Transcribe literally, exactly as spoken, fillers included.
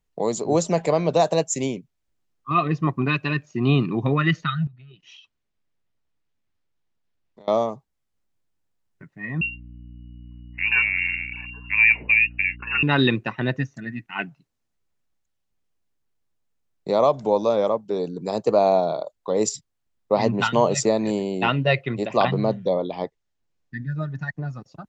وإز- واسمك كمان مضيع ثلاث سنين. اه اسمك مضيع ثلاث سنين وهو لسه عنده جيش. اه. أنت فاهم؟ احنا الامتحانات السنه دي تعدي. يا رب والله، يا رب الامتحانات تبقى كويسة. الواحد انت مش ناقص عندك انت يعني عندك يطلع امتحان. بمادة ولا حاجة. الجدول بتاعك نزل صح؟